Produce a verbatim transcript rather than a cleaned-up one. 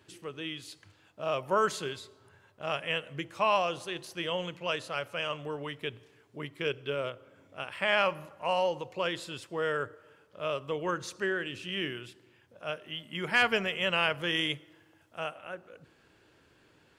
For these uh, verses, uh, and because it's the only place I found where we could we could uh, uh, have all the places where uh, the word Spirit is used. Uh, you have in the N I V. Uh,